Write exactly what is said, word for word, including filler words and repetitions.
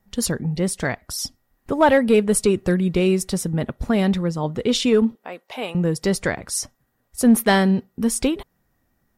to certain districts. The letter gave the state thirty days to submit a plan to resolve the issue by paying those districts. Since then, the state